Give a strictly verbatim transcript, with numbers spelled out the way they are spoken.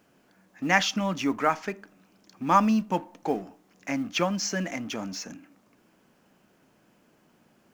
National Geographic, Mamy Poko and Johnson and Johnson